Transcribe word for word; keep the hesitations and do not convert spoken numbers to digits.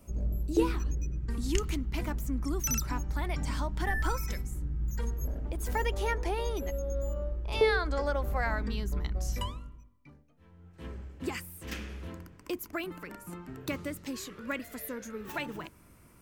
Yeah, you can pick up some glue from Craft Planet to help put up posters. It's for the campaign. And a little for our amusement. Yes, it's brain freeze. Get this patient ready for surgery right away.